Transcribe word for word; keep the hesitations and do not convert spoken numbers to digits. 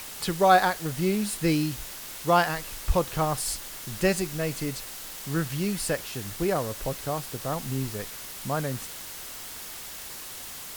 to Riot Act Reviews, the Riot Act podcast's designated review section. We are a podcast about music. My name's